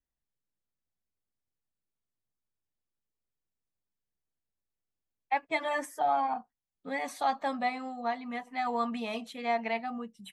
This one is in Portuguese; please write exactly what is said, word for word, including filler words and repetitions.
É porque não é só, não é só também o alimento, né? O ambiente, ele agrega muito de